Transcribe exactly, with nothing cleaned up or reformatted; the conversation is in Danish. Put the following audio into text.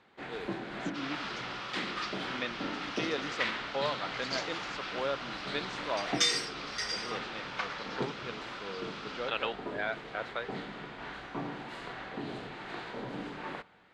øh, skud. Men det jeg ligesom prøver at ramme den her ind, så bruger jeg den venstre, øh, hvad hedder sådan en, control pen på, på joystick. Ja, R tre.